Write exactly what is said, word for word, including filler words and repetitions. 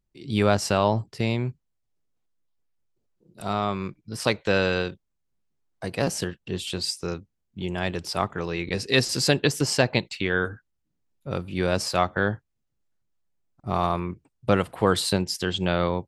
U S L team. Um, it's like the, I guess it's just the United Soccer League. It's it's the, it's the second tier of U S soccer. Um, but of course, since there's no